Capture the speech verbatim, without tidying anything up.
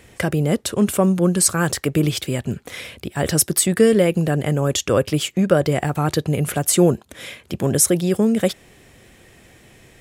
Kabinett und vom Bundesrat gebilligt werden. Die Altersbezüge lägen dann erneut deutlich über der erwarteten Inflation. Die Bundesregierung rechnet